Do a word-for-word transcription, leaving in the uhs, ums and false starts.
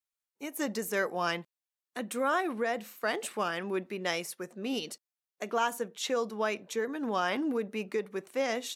It's a dessert wine. A dry red French wine would be nice with meat. A glass of chilled white German wine would be good with fish.